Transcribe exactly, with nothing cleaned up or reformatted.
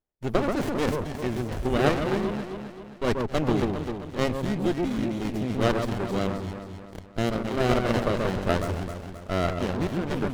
The Bronze Smith is loud, like unbelievable, and he would be the wide receiver one, and a lot of N F L franchises. Uh, yeah, we remember